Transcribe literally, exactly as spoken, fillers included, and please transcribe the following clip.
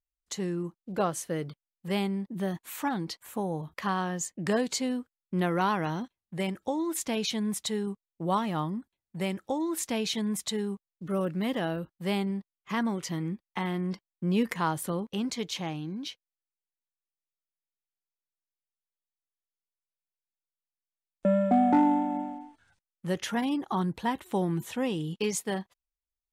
to Gosford, then the front four cars go to Narara, then all stations to Wyong, then all stations to Broadmeadow, then Hamilton and Newcastle interchange. The train on platform three is the